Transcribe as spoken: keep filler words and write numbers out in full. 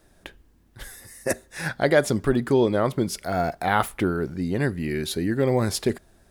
I got some pretty cool announcements uh, after the interview, so you're going to want to stick